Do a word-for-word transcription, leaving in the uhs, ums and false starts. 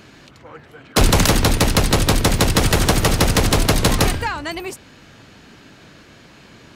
Get down, enemies!